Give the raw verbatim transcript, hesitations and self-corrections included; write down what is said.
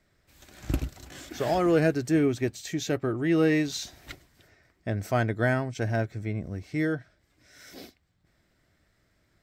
So all I really had to do was get two separate relays and find a ground, which I have conveniently here.